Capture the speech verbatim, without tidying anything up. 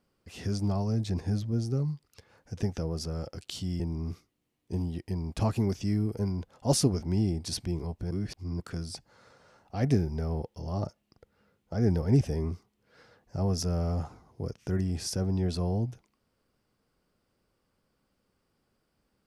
his knowledge and his wisdom. I think that was a, a key in in in talking with you, and also with me, just being open, because I didn't know a lot. I didn't know anything. I was uh what thirty-seven years old.